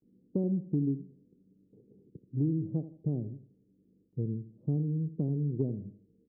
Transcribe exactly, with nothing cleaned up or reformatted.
Tom Phillips, Lee Hak Tai, and Han Tan Yuan.